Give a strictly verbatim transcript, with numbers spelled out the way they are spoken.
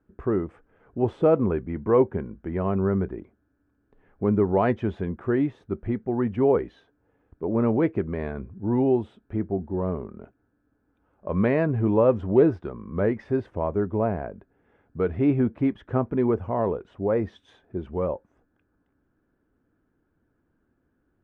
proof will suddenly be broken beyond remedy. When the righteous increase, the people rejoice, but when a wicked man rules, people groan. A man who loves wisdom makes his father glad, but he who keeps company with harlots wastes his wealth.